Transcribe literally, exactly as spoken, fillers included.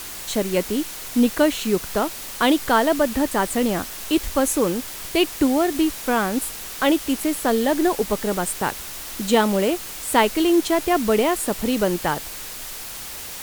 शर्यती, निकषयुक्त आणि कालबद्ध चाचण्या इथपासून ते टूअर दी फ्रान्स आणि तिचे संलग्न उपक्रम असतात, ज्यामुळे सायकलिंगच्या त्या बड्या सफरी बनतात.